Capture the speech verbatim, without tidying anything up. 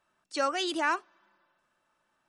九个一条。